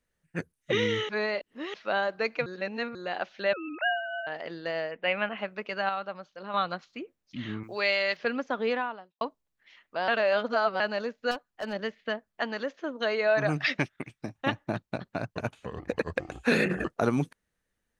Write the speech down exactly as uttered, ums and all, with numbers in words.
إمم. ف فده كان لإن الأفلام اللي دايمًا أحب كده أقعد أمثّلها مع نَفْسي، إمم. وفيلم صغيرة على الحُب أنا لسه، أنا لسه، أنا لسه صغيّرة. أنا ممكن